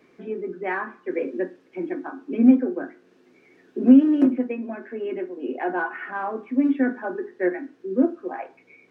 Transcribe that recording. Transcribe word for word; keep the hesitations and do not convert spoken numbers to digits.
exacerbate the pension funds. They make it worse. We need to think more creatively about how to ensure public servants look like